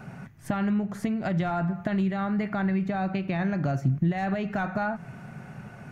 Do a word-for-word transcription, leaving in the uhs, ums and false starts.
सनमुख सिंह आजाद धनीराम दे कंन विच आ के कहन लगा सी, लै बई काका